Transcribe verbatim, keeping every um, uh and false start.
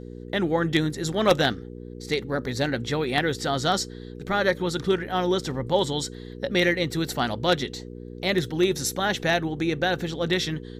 and Warren Dunes is one of them. State Representative Joey Andrews tells us the project was included on a list of proposals that made it into its final budget. Andrews believes the splash pad will be a beneficial addition